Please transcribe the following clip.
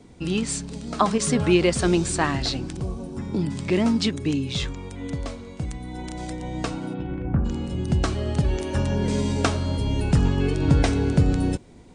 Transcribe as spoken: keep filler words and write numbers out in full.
Feliz ao receber essa mensagem. Um grande beijo.